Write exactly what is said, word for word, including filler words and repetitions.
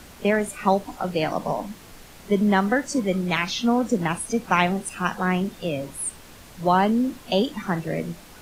there is help available. The number to the National Domestic Violence Hotline is one eight hundred